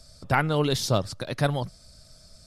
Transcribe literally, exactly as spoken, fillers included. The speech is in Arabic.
تعال نقول إيش صار. كان